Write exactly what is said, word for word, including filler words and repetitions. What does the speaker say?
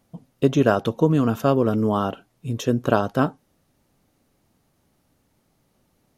È girato come una favola noir, incentrata